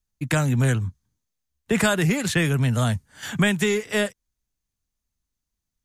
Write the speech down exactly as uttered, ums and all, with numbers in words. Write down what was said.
i gang imellem. Det kan det helt sikkert, min dreng. Men det er